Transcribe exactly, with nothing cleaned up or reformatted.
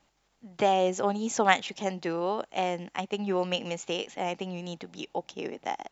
there is only so much you can do, and I think you will make mistakes, and I think you need to be okay with that.